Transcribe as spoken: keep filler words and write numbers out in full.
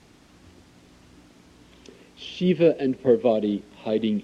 Shiva and Parvati hiding